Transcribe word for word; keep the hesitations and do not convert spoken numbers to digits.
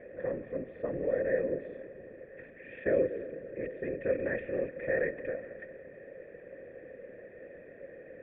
come from somewhere else shows its international character.